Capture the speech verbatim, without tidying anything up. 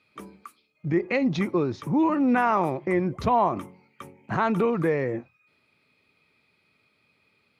the N G Os who now in turn handle the